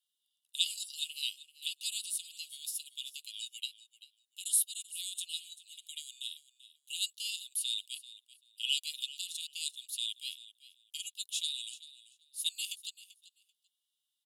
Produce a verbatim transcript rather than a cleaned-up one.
ఐక్యరాజ్య సమితి వ్యవస్థల పరిధికి లోబడి పరస్పర ప్రయోజనాలు ముడిపడి ఉన్న ప్రాంతీయ అంశాలపై అలాగే అంతర్జాతీయ అంశాలపై ఇరు పక్షాలలో సన్నిహిత